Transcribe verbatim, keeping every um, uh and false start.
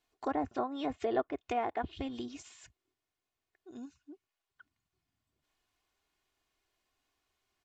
corazón y hacer lo que te haga feliz. Ujú.